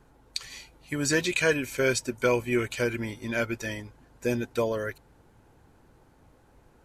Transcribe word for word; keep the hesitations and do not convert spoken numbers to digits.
He was educated first at Bellevue Academy in Aberdeen, then at Dollar Academy.